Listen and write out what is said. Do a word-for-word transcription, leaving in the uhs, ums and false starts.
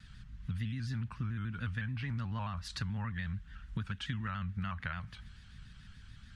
These include avenging the loss to Morgan with a two-round knockout.